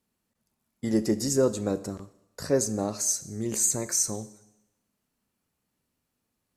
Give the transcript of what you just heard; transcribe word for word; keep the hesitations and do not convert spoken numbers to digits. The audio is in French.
Il était dix heures du matin, treize mars mille cinq cent